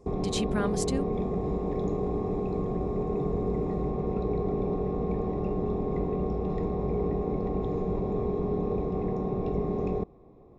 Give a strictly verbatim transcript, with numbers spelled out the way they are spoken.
Did she promise to?